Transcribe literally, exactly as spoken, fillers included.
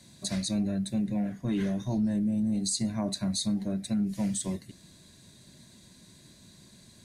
产生的振动会由后面命令信号产生的振动所抵消。